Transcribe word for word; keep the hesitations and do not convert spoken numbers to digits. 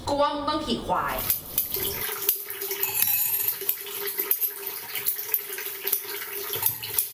กูว่ามึงต้องขี่ควาย